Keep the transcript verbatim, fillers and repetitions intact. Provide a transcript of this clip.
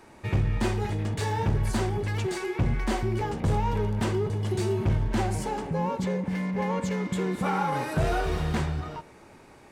To fall in love.